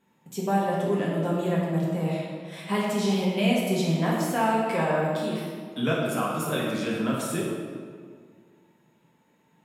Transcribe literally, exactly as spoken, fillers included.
اعتبار لتقول إنه ضميرك مرتاح؟ هل تجاه الناس، تجاه نفسك، آه، كيف؟ لأ، إذا عم تسألي تجاه نفسي